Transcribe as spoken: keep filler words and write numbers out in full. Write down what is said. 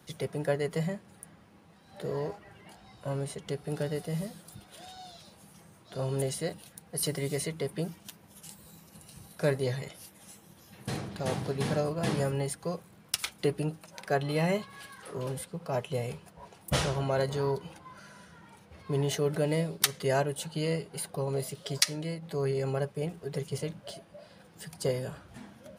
इसे टेपिंग कर देते हैं। तो हम इसे टेपिंग कर देते हैं। तो हमने इसे अच्छे तरीके से टेपिंग कर दिया है। तो आपको दिख रहा होगा ये हमने इसको टेपिंग कर लिया है और इसको काट लिया है। तो हमारा जो मिनी शॉटगन है वो तैयार हो चुकी है। इसको हम ऐसे खींचेंगे तो ये हमारा पेन उधर की साइड फिक जाएगा।